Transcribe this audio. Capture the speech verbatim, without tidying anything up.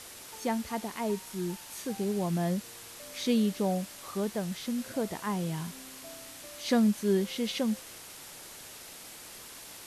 将他的爱子赐给我们，是一种何等深刻的爱呀！圣子是圣